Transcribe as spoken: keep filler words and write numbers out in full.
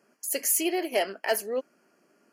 succeeded him as ruler.